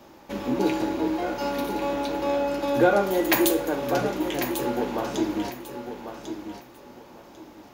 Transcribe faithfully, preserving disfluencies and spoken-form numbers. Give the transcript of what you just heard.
Garam yang digunakan pada ikan tersebut masih